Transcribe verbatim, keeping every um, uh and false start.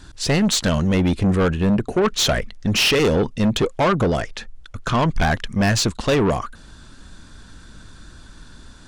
Sandstone may be converted into quartzite and shale into argillite, a compact, massive clay rock.